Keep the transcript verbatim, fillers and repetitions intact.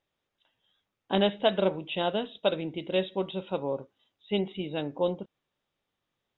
Han estat rebutjades per vint-i-tres vots a favor, cent sis en contra i un abstenció.